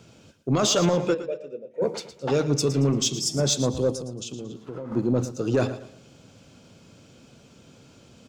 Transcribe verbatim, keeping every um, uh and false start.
ומה שאמר פרק בתא דמכות, תרי"ג מצוות אמון משה וסיני, שמר תורה צווה משה בגימטריה תריה.